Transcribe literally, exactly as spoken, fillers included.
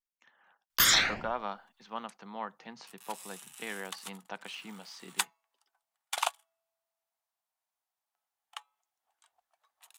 Kadogawa is one of the more densely populated areas in Takashima City.